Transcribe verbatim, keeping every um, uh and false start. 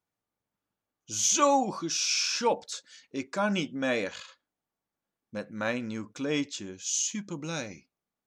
Zo geshopt, ik kan niet meer. Met mijn nieuw kleedje super blij.